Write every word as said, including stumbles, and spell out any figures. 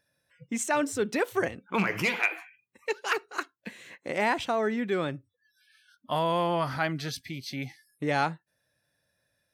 He sounds so different. Oh my God. Hey, Ash, how are you doing? Oh, I'm just peachy. Yeah?